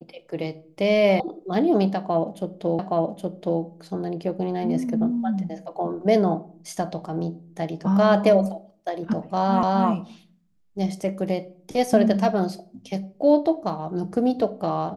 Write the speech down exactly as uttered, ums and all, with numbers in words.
見てくれて、何を見たかをちょっと、ちょっとそんなに記憶にないうんですけど、なんていうんん。ですか、こう目の下とか見たりとか、手をあ触ったりあ、とはいはいはか、い。ね、してくれて、うそれで多ん。分そ血行とかむくみとか